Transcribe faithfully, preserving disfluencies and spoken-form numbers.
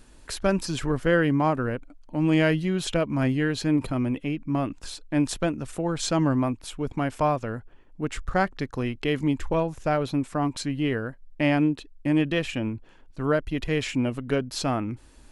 Expenses were very moderate, only I used up my year's income in eight months and spent the four summer months with my father, which practically gave me twelve thousand francs a year and, in addition, the reputation of a good son.